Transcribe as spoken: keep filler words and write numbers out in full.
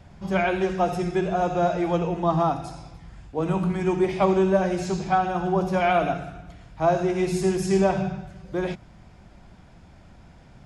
متعلقة بالآباء والأمهات. ونكمل بحول الله سبحانه وتعالى هذه السلسلة بالحمد